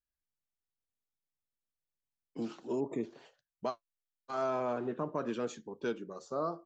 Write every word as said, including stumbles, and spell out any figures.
Ok. Bah, euh, n'étant pas déjà un supporter du Barça,